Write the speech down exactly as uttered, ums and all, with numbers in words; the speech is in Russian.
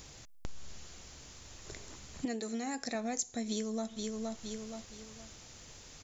надувная кровать повилло вилла вилла вилла